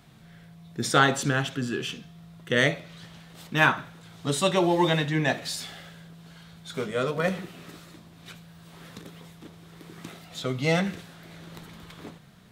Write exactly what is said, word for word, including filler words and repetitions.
the side smash position, okay? Now, let's look at what we're gonna do next. Let's go the other way. So again,